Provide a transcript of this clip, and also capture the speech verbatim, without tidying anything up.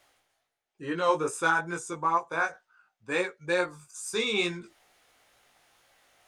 You know the sadness about that? They they've seen